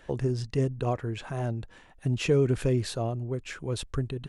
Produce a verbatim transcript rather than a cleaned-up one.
held his dead daughter's hand and showed a face on which was printed,